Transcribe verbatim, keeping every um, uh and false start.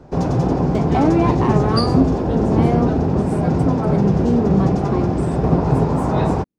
The area around the mall was settled in pre-Roman times.